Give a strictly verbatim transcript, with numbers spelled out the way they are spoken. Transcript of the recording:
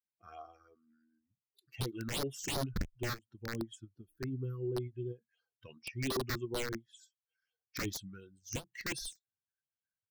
Um, Caitlin Olsen does the voice of the female lead in it. Don Cheadle does a voice. Jason Mantzoukas